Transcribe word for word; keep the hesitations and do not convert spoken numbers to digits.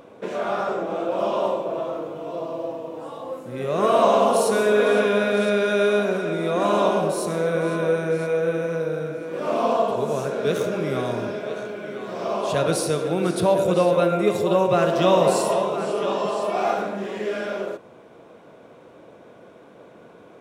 شب سوم تا خداوندی خدا برجاست.